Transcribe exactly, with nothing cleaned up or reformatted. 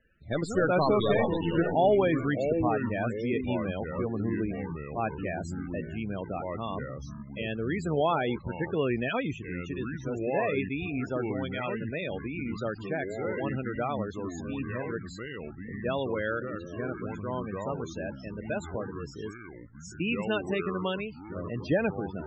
Hemisphere no, Coffee okay. Hour. You can always reach the podcast via email, Gilman Hooley Podcast at gmail dot com. And the reason why, particularly now you should reach it, is because today these are going out in the mail. These are checks for one hundred dollars for Steve Hendricks in Delaware and Jennifer Strong in Somerset. And the best part of this is Steve's not taking the money and Jennifer's not